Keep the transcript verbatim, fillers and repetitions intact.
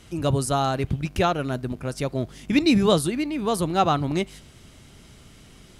ingabo za Republika Iharanira Demokarasi ya Kongo. Ibi ni ibibazo ibi ni ibibazo mw'abantu mwe